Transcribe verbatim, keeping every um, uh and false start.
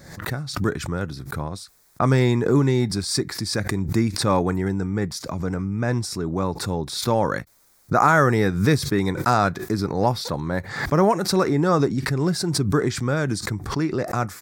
Podcast, British Murders, of course. I mean, who needs a sixty second detour when you're in the midst of an immensely well-told story? The irony of this being an ad isn't lost on me, but I wanted to let you know that you can listen to British Murders completely ad-free